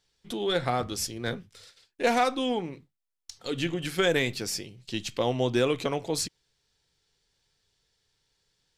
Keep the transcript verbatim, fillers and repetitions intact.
muito errado, assim, né? Errado, eu digo diferente, assim. Que, tipo, é um modelo que eu não consigo